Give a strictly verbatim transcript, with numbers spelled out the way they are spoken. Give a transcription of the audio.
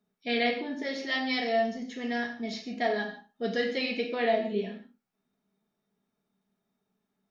Eraikuntza islamiar garrantzitsuena meskita da, otoitz egiteko erabilia.